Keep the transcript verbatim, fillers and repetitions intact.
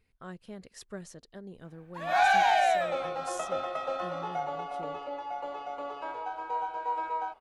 I can't express it any other way except to say I was sick and melancholy.